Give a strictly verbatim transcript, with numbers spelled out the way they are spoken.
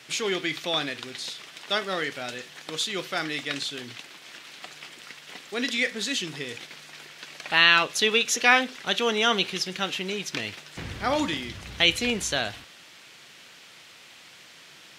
I'm sure you'll be fine, Edwards. Don't worry about it. You'll see your family again soon. When did you get positioned here? About two weeks ago. I joined the army because my country needs me. How old are you? eighteen, sir.